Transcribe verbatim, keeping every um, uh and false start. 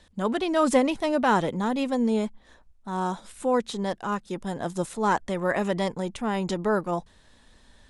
Nobody knows anything about it, not even the uh, fortunate occupant of the flat they were evidently trying to burgle.